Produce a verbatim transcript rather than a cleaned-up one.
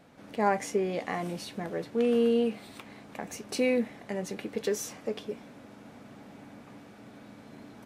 Galaxy and New Super Mario Bros. Wii, Galaxy two, and then some cute pictures. They're cute.